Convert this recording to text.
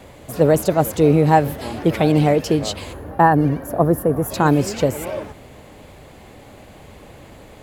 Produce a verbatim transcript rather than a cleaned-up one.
The rest of us do who have Ukrainian heritage. Um, so obviously this time it's just